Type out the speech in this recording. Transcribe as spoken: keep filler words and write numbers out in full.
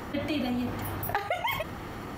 വെട്ടിയില്ല